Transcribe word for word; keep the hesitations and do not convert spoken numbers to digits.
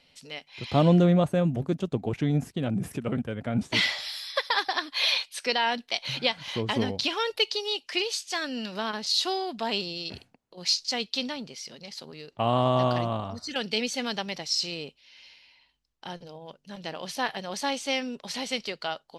ですね。ちょっと頼んでみません？僕ちょっと御朱印好きなんですけど、みたいな感じで。作らんって。いや、あの、そうそ基本的にクリスチャンは商売をしちゃいけないんですよね、そういう。う。だから、もちあろん出店もダメだし、あの、なんだろう、おさ、あの、お賽銭、お賽銭というか、こ